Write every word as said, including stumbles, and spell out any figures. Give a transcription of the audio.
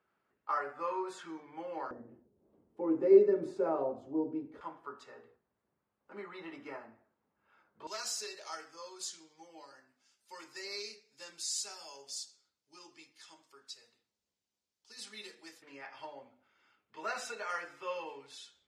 are those who mourn, for they themselves will be comforted. Let me read it again. Blessed are those who mourn, for they themselves will be comforted. Please read it with me at home. Blessed are those